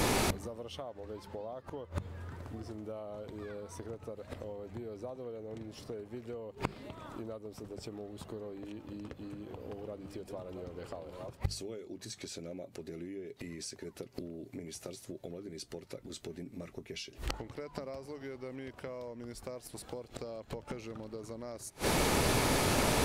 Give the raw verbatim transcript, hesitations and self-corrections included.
Završavamo već polako. Mislim da je sekretar bio zadovoljan onim što je video i nadam se da ćemo uskoro i uraditi otvaranje ove hale. Svoje utiske se nama podelio i sekretar u Ministarstvu omladine i sporta, gospodin Marko Kešelj. Konkretan razlog je da mi kao Ministarstvo sporta pokažemo da za nas